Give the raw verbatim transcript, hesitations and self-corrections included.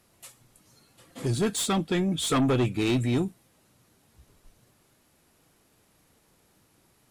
Is it something somebody gave you?